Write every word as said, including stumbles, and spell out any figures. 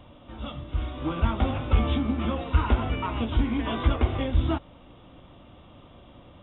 When I look into your eyes, I can see myself inside.